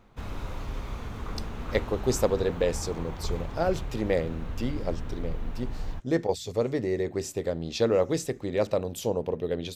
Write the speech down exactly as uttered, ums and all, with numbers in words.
Ecco, questa potrebbe essere un'opzione. Altrimenti, altrimenti, le posso far vedere queste camicie. Allora, queste qui in realtà non sono proprio camicie,